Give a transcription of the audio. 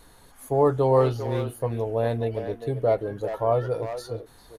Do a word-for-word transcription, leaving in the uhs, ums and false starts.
Four doors lead from the landing into two bedrooms, a closet and sink.